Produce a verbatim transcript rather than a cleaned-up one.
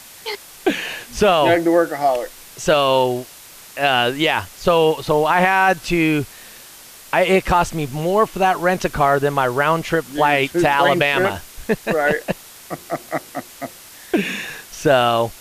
So Doug the workaholic. So, uh, yeah. So so I had to. I it cost me more for that rent a car than my round trip flight to Alabama. Right. So